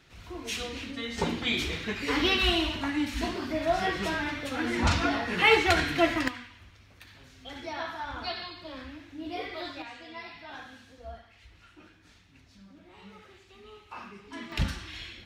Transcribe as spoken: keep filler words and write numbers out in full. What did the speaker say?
Come sono tutti stupidi? Ma vieni, ma mi sono del loro stanno. Hai già ascoltato? Ho già, già comprato. Mi devo già, che non è cosa.